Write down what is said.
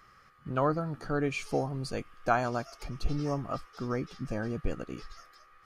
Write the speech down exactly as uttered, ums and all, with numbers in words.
Northern Kurdish forms a dialect continuum of great variability.